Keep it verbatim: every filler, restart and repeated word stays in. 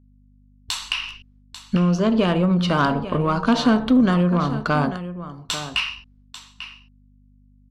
Nooza ryari omu kyaro orwa kashatu nari orwa mukaaga?